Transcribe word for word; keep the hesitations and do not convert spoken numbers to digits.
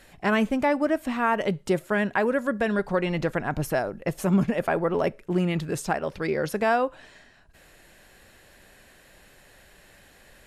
And I think I would have had a different, I would have been recording a different episode if someone, if I were to like lean into this title three years ago.